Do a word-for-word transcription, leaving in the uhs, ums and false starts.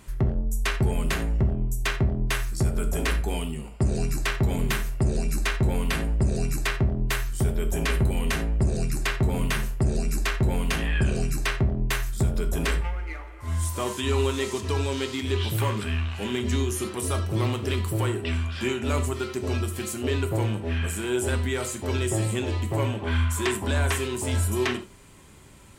Conho, você tá tendo conho. Conho, conho, conho, conho, conho. Você tá tendo conho. Conho, conho, conho, conho, conho. Você tá tendo. Stoute jongen, ik wil tongen met die lippen vallen. Om mijn juice, super sap, laat me drinken van je. Duurt lang voordat ik kom, dat vindt ze minder van me. Maar ze is happy als ze komt, nee ze hindert die van me. Ze is blij als ze me ziet, ze wil me